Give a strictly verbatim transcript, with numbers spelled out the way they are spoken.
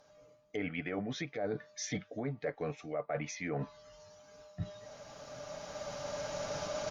El video musical sí cuenta con su aparición.